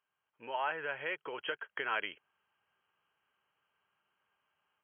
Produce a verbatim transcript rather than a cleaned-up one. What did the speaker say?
معاہدہ کوچک کناری